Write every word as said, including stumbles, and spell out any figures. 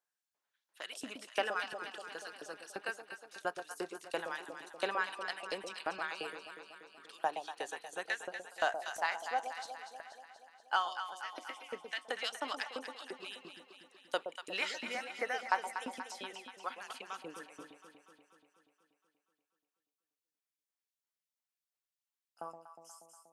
فليكي بتتكلم عنهم انتوا كذا كذا كذا كذا كذا تبتدي تتكلم عنهم تتكلم عنهم انا انت كمان معايا بتقول عليكي كذا كذا كذا فساعتها بقى اه الحته دي اصلا ما كنت بتقولي طب ليه حد بيعمل كده بعد سنين كتير واحنا عارفين بعض من زمان اه